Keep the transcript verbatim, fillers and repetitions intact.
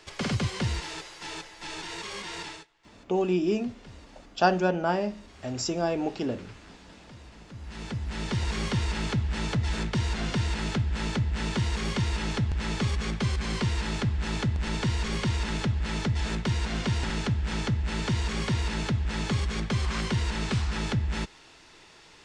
Toh Liying, Chandran Nair and Singai Mukilan.